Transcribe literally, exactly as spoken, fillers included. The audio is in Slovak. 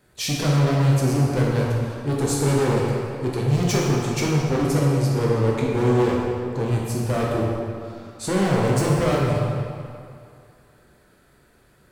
Šikanovanie cez internet, je to stredovek, je to niečo, proti čomu policajný zbor roky bojuje. Koniec citátu. Som exemplárny.